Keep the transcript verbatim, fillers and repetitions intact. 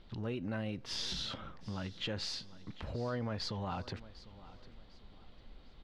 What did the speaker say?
late nights, like just pouring my soul out to